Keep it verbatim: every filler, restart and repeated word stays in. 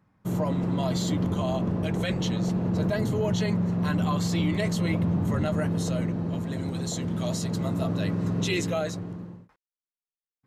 from my supercar adventures. So thanks for watching, and I'll see you next week for another episode of Living with a Supercar six month update. Cheers guys.